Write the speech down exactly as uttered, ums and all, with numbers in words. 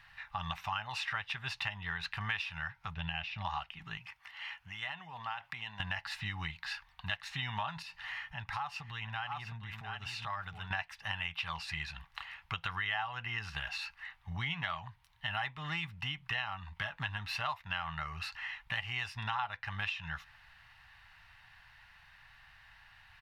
on the final stretch of his tenure as commissioner of the National Hockey League. The end will not be in the next few weeks, next few months, and possibly not possibly even before not the even start before. of the next N H L season. But the reality is this. We know, and I believe deep down Bettman himself now knows, that he is not a commissioner